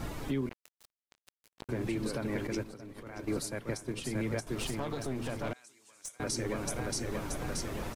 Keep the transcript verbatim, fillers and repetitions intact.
Július délután érkezett a rádió szerkesztőségébe. Hallgatóink tehát a rádióban beszélgetnek, beszélgetnek, beszélgetnek.